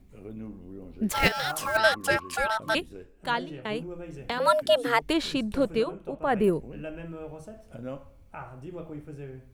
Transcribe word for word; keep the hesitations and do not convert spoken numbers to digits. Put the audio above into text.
কালিয়ায় এমনকি ভাতের সিদ্ধতেও উপাদেয়।